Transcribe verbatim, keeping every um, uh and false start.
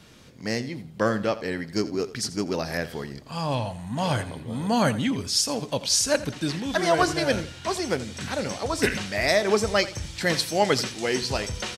Man, you burned up every goodwill piece of goodwill I had for you. Oh, Martin, oh, Martin, you were so upset with this movie. I mean, right I wasn't now. even, I wasn't even, I don't know, I wasn't mad. It wasn't like Transformers where it's like,